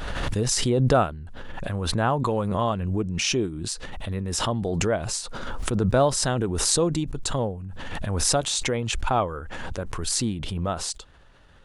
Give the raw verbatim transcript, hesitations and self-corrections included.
This he had done, and was now going on in wooden shoes, and in his humble dress, for the bell sounded with so deep a tone, and with such strange power, that proceed he must.